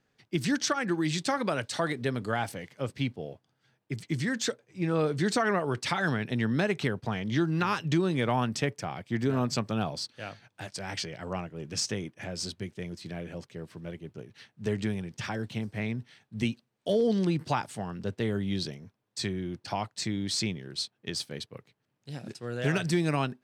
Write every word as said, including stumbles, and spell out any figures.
if you're trying to reach, you talk about a target demographic of people. If, if you're, you know, if you're talking about retirement and your Medicare plan, you're not doing it on TikTok. You're doing it on something else. Yeah. That's actually, ironically, the state has this big thing with United Healthcare for Medicaid. They're doing an entire campaign. The only platform that they are using to talk to seniors is Facebook. Yeah, that's where they They're are. not doing it on